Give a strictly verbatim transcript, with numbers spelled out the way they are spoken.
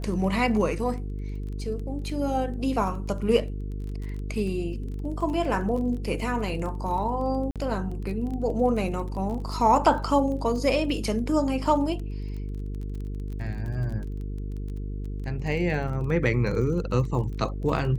thử một hai buổi thôi, chứ cũng chưa đi vào tập luyện. Thì cũng không biết là môn thể thao này nó có, tức là cái bộ môn này nó có khó tập không, có dễ bị chấn thương hay không ấy. À, anh thấy uh, mấy bạn nữ ở phòng tập của anh